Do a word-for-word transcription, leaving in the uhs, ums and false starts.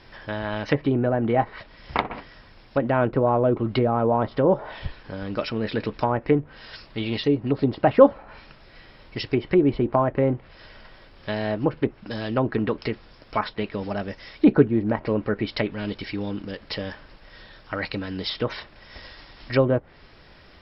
uh, fifteen mil M D F. Went down to our local D I Y store and got some of this little piping. As you can see, nothing special, just a piece of P V C piping. Uh, must be uh, non-conductive plastic or whatever. You could use metal and put a piece of tape around it if you want, but uh, I recommend this stuff. Drilled a